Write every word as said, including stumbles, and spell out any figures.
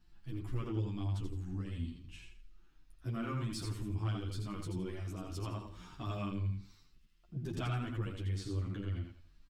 incredible amount of range. And I don't mean sort of from high-low to notes, although he has that as well. Um, the dynamic range, I guess, is what I'm going at.